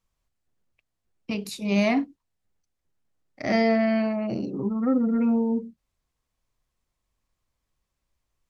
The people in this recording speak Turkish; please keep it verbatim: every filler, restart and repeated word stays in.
Peki. Ee,